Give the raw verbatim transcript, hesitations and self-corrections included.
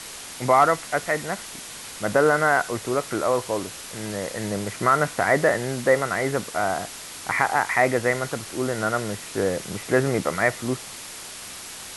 وبعرف اسعد نفسي. ما ده اللي انا قلته لك في الاول خالص، ان ان مش معنى السعاده ان دايما عايز ابقى احقق حاجه، زي ما انت بتقول ان انا مش مش لازم يبقى معايا فلوس